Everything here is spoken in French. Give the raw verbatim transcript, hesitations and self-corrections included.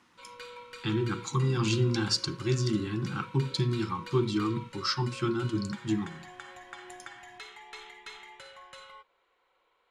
Elle est la première gymnaste brésilienne à obtenir un podium aux Championnats du monde.